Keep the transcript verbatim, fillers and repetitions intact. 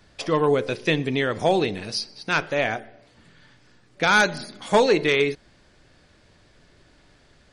over with a thin veneer of holiness. It's not that. God's holy days